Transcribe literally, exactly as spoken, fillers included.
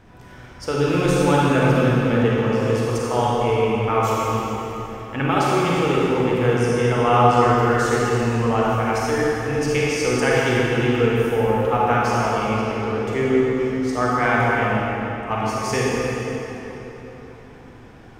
So the newest one that was been implemented was is what's called a mouse region. And a mouse region is really cool because it allows your cursor to move a lot faster in this case. So it's actually really good for top-down style games like Dota two, StarCraft, and obviously Civ.